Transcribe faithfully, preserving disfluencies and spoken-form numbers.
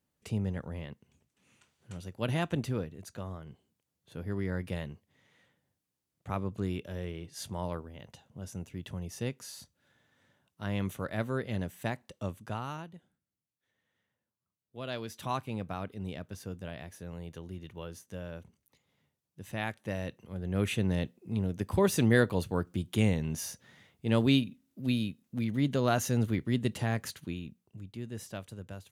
fifteen-minute rant. And I was like, what happened to it? It's gone. So here we are again. Probably a smaller rant. Lesson three twenty-six. I am forever an effect of God. What I was talking about in the episode that I accidentally deleted was the the fact that, or the notion that, you know, the Course in Miracles work begins. You know, we we we read the lessons, we read the text, we we do this stuff to the best of